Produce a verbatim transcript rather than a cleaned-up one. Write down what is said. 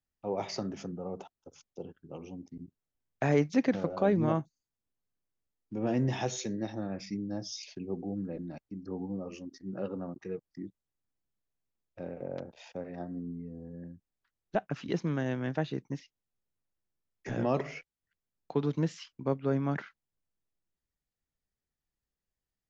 او احسن ديفندرات حتى في تاريخ الارجنتين. هيتذكر في آه، القايمة. بما آه. بما اني حاسس ان احنا ناسيين ناس في الهجوم، لان اكيد هجوم الارجنتين اغنى من كده بكتير. آه، فيعني آه، لا، في اسم ما ما ينفعش يتنسي. آه، ايمار. قدوة ميسي، بابلو ايمار.